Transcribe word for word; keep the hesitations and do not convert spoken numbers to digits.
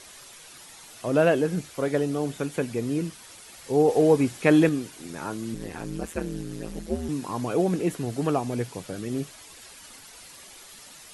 او لا لا، لازم تتفرج عليه، ان هو مسلسل جميل. هو هو بيتكلم عن عن مثلا هجوم عم... هو من اسمه هجوم العمالقة، فاهماني؟